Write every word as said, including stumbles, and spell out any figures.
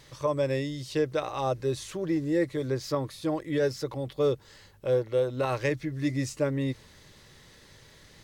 Khamenei a souligné que les sanctions U S contre euh, la République islamique